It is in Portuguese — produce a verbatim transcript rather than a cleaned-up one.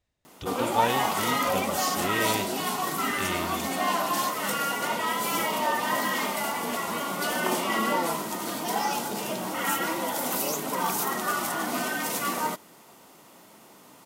Tudo vai vir para você e